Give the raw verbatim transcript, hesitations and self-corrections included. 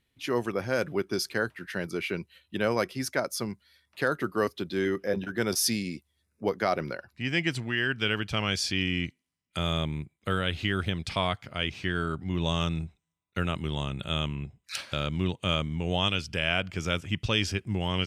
you over the head with this character transition. You know, like he's got some character growth to do, and you're going to see what got him there. Do you think it's weird that every time I see um, or I hear him talk, I hear Mulan or not Mulan, um, uh, Mul- uh, Moana's dad, because he plays Moana's